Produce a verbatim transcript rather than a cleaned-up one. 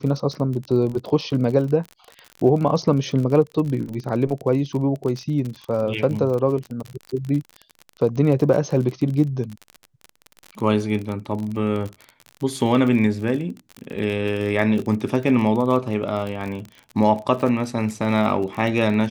في ناس أصلًا بت بتخش المجال ده وهم أصلًا مش في المجال الطبي وبيتعلموا كويس وبيبقوا كويسين، ف فأنت إمم. راجل في المجال الطبي فالدنيا هتبقى أسهل بكتير جدًا. كويس جدا. طب آه، بص، هو انا بالنسبه لي آه، يعني كنت فاكر ان الموضوع دوت هيبقى يعني مؤقتا مثلا سنه او حاجه، ان انا